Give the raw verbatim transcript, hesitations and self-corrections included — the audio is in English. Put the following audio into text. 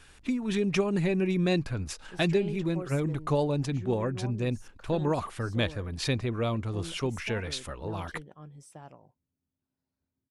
He was in John Henry Menton's, and then he went round to Collins and Ward's, and then Tom Rockford met him and sent him round to the sub-sheriffs for a lark.